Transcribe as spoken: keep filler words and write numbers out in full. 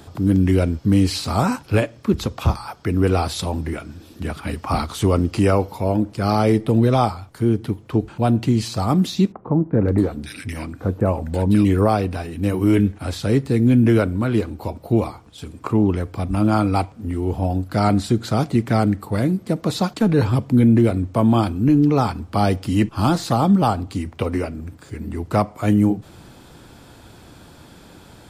เงินเดือนเมษาและพฤษภาเป็นเวลาสองเดือนอยากให้ภาคส่วนเกี่ยวของจ่ายตรงเวลาคือทุกๆวันที่สามสิบของแต่ละเดือนเขาเจ้าบ่มีรายได้แนวอื่นอาศัยแต่เงินเดือนมาเลี้ยงครอบครัวซึ่งครูและพนักงานรัฐอยู่ห้องการศึกษาธิการแขวงจำปาสักจะได้รับเงินเดือนประมาณหนึ่งล้านปลายกีบหาสามล้านกีบต่อเดือนขึ้นอยู่กับอายุ